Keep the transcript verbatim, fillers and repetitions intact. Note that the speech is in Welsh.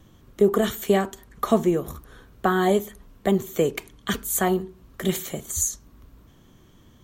Biwgraffiad, cofiwch, Baedd, Benthyg, Atsain, Griffiths.